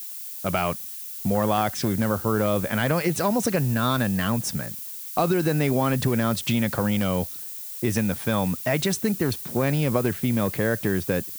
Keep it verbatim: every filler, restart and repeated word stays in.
about Morlocks we've never heard of. And I don't, it's almost like a non-announcement other than they wanted to announce Gina Carano is in the film. I just think there's plenty of other female characters that